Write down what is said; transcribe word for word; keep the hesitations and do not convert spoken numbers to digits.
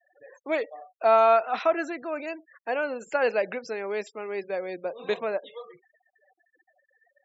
Wait, uh, how does it go again? I know the start is like grips on your waist, front waist, back waist, but before that.